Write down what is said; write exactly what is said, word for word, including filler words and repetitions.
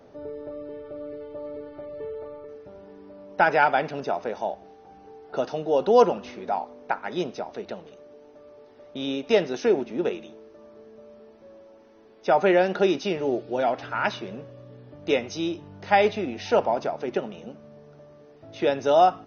大家完成缴费后，可通过多种渠道打印缴费证明。以电子税务局为例，缴费人可以进入我要查询，点击开具社保缴费证明，选择